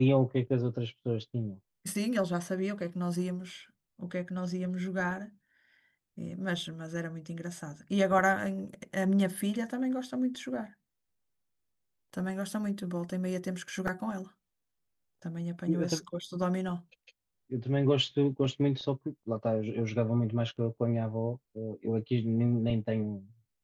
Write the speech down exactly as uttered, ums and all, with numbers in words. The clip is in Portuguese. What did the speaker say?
Tinham o que é que as outras pessoas tinham. Sim, ele já sabia o que é que nós íamos, o que é que nós íamos jogar, eh, mas, mas era muito engraçado. E agora em- a minha filha também gosta muito de jogar. Também gosta muito. Volta e meia temos que jogar com ela. Também apanhou Eu, esse tam- gosto do dominó. eu também gosto, gosto muito, só porque lá está, eu, eu jogava muito mais com, com a minha avó. Eu, eu aqui nem, nem tenho